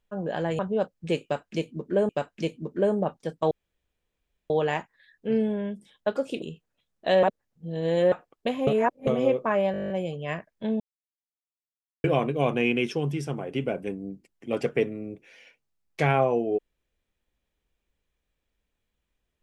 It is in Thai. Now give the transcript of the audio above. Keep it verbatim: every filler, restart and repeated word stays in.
หรืออะไรความที่แบบเด็กแบบเด็กแบบเริ่มแบบเด็กแบบเริ่มแบบจะโตแล้วอืมแล้วก็คิดเออเออไม่ให้เอไม่ให้ไปออะไรอย่างเงี้ยอืมนึกออกนึกออกในในช่วงที่สมัยที่แบบยังเราจะเป็นก้าว